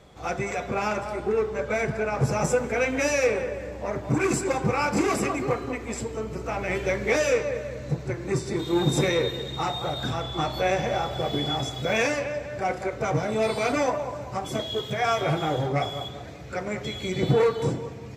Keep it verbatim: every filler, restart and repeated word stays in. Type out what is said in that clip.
आदि अपराध की गोद में बैठकर आप शासन करेंगे और पुलिस को अपराधियों से निपटने की स्वतंत्रता नहीं देंगे, तब तक निश्चित रूप से आपका खात्मा तय है, आपका विनाश तय है। कार्यकर्ता भाइयों और बहनों, हम सबको तैयार रहना होगा। कमेटी की रिपोर्ट